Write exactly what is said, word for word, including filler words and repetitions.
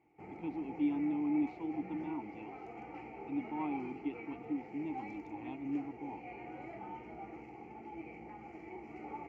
because it would be unknowingly sold with the mounds out, and the buyer would get what he was never meant to have and never bought.